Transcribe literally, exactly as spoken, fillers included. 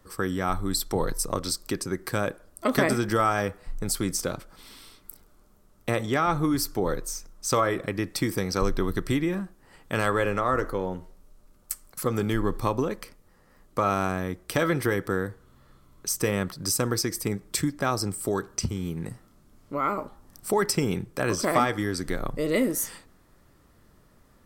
for Yahoo Sports. I'll just get to the cut, okay. cut to the dry and sweet stuff. At Yahoo Sports, so I, I did two things. I looked at Wikipedia, and I read an article from the New Republic by Kevin Draper, stamped December sixteenth, twenty fourteen. Wow. fourteen. That is okay. five years ago. It is.